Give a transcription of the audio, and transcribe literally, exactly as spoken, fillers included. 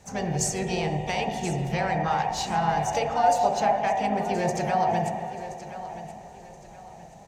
Vasugi, and thank you very much. Uh, stay close. We'll check back in with you as developments